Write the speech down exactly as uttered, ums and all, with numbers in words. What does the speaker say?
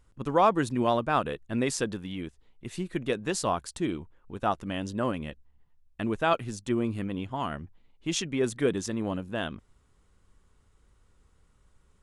But the robbers knew all about it, and they said to the youth, if he could get this ox too, without the man's knowing it, and without his doing him any harm, he should be as good as any one of them.